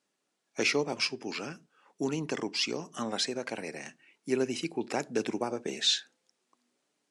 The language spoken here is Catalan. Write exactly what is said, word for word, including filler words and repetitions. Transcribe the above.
Això va suposar una interrupció en la seva carrera i la dificultat de trobar papers.